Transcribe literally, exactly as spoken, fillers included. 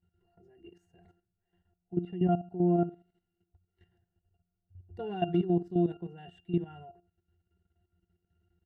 az egésszel. Úgyhogy akkor további jó szórakozást kívánok!